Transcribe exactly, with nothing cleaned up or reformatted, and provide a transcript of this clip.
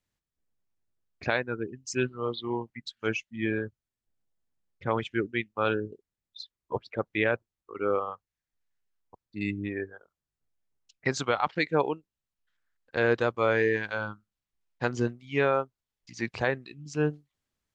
kleinere Inseln oder so, wie zum Beispiel, keine Ahnung, ich will unbedingt mal auf die Kapverden oder die, kennst du bei Afrika unten, äh, da bei ähm, Tansania, diese kleinen Inseln?